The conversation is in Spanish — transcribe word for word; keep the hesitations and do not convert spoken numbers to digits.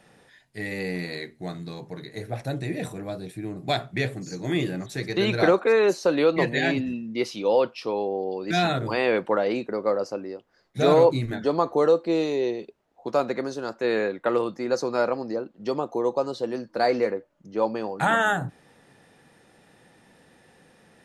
Eh, cuando, porque es bastante viejo el Battlefield uno. Bueno, viejo entre comillas, no sé qué Sí, tendrá. creo que salió en Siete años. dos mil dieciocho, Claro, diecinueve, por ahí creo que habrá salido. claro, Yo, y me, yo me acuerdo que, justamente que mencionaste el Call of Duty y la Segunda Guerra Mundial, yo me acuerdo cuando salió el tráiler, yo me volví loco. ah,